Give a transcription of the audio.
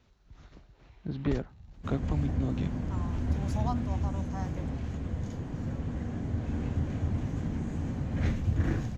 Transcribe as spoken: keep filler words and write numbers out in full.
сбер как помыть ноги? 도서관도 하러 가야 되고.